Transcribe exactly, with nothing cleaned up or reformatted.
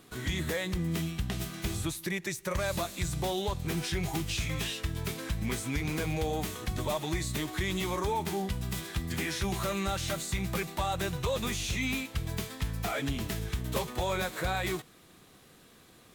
Твій геній, зустрітись треба із болотним чим хочеш. Ми з ним немов два близнюки ні в року. Двіжуха наша всім припаде до душі. А ні, то полякаю.